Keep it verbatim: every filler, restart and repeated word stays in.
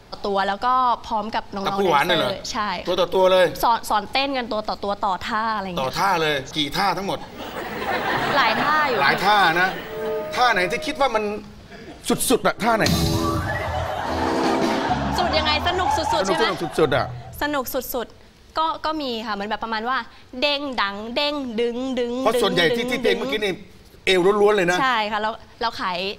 ตัวแล้วก็พร้อมกับน้องๆแดนเซอร์ใช่ตัวต่อตัวเลยสอนสอนเต้นกันตัวต่อตัวต่อท่าอะไรเงี้ยต่อท่าเลยกี่ท่าทั้งหมดหลายท่าอยู่หลายท่านะท่าไหนที่คิดว่ามันสุดๆอะท่าไหนสุดยังไงสนุกสุดๆใช่ไหมสุดๆอะสนุกสุดๆก็ก็มีค่ะเหมือนแบบประมาณว่าเด้งดังเด้งดึงดึงเพราะส่วนใหญ่ที่ที่เพลงเมื่อกี้นี่เอวล้วนๆเลยนะใช่ค่ะแล้วเราขาย